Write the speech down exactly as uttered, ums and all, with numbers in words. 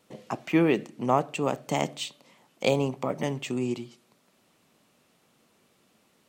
appeared not to attach any importance to it.